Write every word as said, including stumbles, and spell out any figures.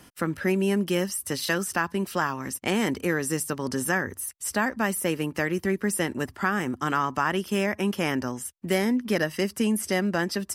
From premium gifts to show-stopping flowers and irresistible desserts, start by saving thirty-three percent with Prime on all body care and candles. Then get a fifteen-stem bunch of